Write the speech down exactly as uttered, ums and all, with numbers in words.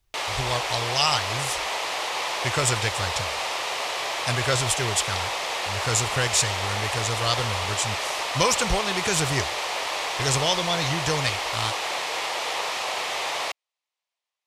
who are alive because of Dick Vitale, and because of Stuart Scott, and because of Craig Sager, and because of Robin Roberts, and most importantly because of you, because of all the money you donate. Uh,